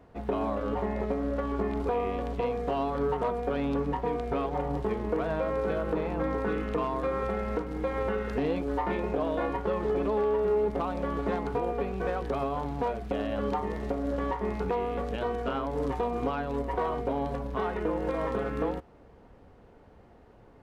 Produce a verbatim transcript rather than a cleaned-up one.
Car, waiting for a train to come to rest an empty car, thinking of those good old times and hoping they'll come again. Three ten thousand miles from home, I don't know.